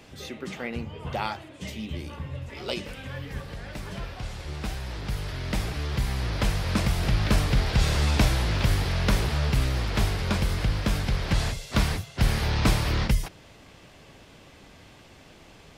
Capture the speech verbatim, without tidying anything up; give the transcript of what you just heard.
super training dot t v. Later.